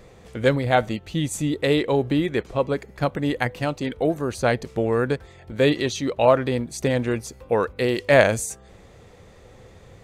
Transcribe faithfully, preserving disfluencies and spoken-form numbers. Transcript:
Then we have the P C A O B, the Public Company Accounting Oversight Board. They issue auditing standards, or A S.